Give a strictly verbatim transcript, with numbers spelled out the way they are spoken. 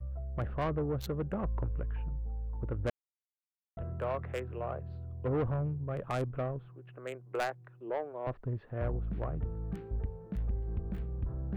My father was of a dark complexion, with a very and dark hazel eyes, overhung by eyebrows which remained black long after his hair was white.